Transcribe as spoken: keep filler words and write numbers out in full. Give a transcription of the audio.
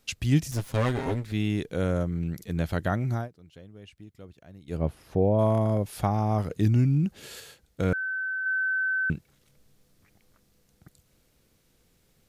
spielt diese Folge irgendwie ähm, in der Vergangenheit und Janeway spielt, glaube ich, eine ihrer VorfahrInnen. Äh,